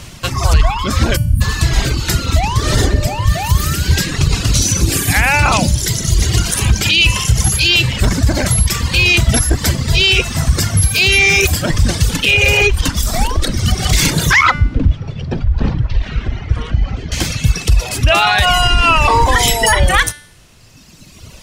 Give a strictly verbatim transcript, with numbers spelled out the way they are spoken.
Ow! Eek! Eek! Eek! Eek! Eek! Eek! No!